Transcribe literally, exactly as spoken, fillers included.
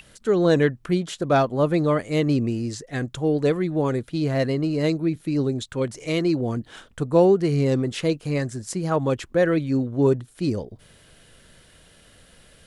Pastor Leonard preached about loving our enemies and told everyone if he had any angry feelings towards anyone to go to him and shake hands and see how much better you would feel.